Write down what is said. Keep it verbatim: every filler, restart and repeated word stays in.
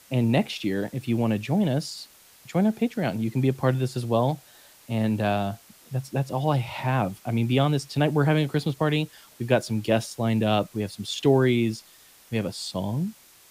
And next year, if you want to join us, join our Patreon. You can be a part of this as well. And uh, that's that's all I have. I mean, beyond this, tonight we're having a Christmas party. We've got some guests lined up. We have some stories. We have a song.